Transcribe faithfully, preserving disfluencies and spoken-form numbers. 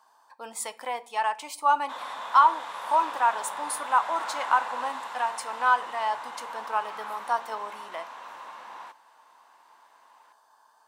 în secret, iar acești oameni au contrarăspunsuri la orice argument rațional le-ai aduce pentru a le demonta teoriile.